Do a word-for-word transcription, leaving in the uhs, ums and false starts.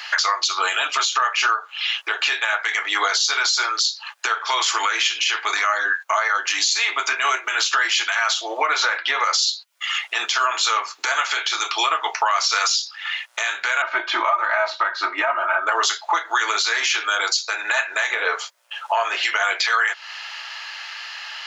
on civilian infrastructure, their kidnapping of U S citizens, their close relationship with the I R G C. But the new administration asked, well, what does that give us in terms of benefit to the political process and benefit to other aspects of Yemen? And there was a quick realization that it's a net negative on the humanitarian.